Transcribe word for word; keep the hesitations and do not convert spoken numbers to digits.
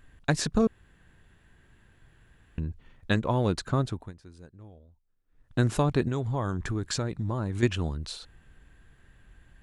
I suppose, and all its consequences at Knoll, and thought it no harm to excite my vigilance.